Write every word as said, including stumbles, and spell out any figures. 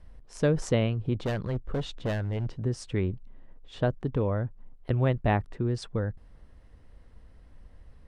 So saying, he gently pushed Jem into the street, shut the door, and went back to his work.